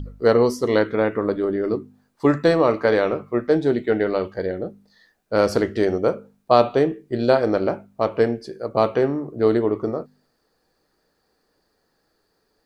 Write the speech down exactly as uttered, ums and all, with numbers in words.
Warehouse related ആയിട്ടുള്ള ജോലികളും full time ആൾക്കാരെയാണ് full time ജോലിക്ക് വേണ്ടിയുള്ള ആൾക്കാരെയാണ് സെലക്ട് ചെയ്യുന്നത്. പാർട്ട് ടൈം ഇല്ല എന്നല്ല, പാർട്ട് ടൈം പാർട്ട് ടൈം ജോലി കൊടുക്കുന്ന